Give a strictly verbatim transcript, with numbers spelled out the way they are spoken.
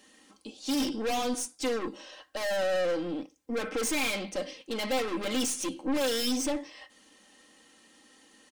he wants to um, represent in a very realistic ways